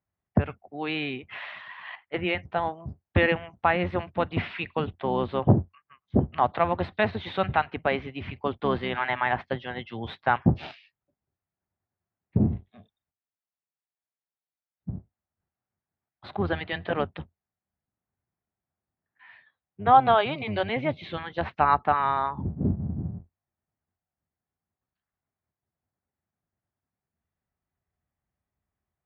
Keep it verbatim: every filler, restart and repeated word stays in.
per cui e diventa un per un paese un po' difficoltoso. No, trovo che spesso ci son tanti paesi difficoltosi, non è mai la stagione giusta. Scusami, ti ho interrotto. No, no, io in Indonesia ci sono già stata.